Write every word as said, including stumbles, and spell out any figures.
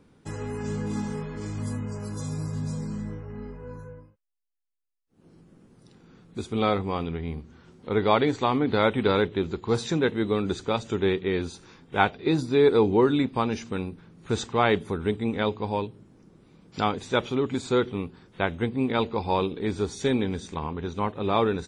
Bismillahirrahmanirrahim. Regarding Islamic dietary directives, the question that we're going to discuss today is that is there a worldly punishment prescribed for drinking alcohol? Now, it's absolutely certain that drinking alcohol is a sin in Islam. It is not allowed in Islam.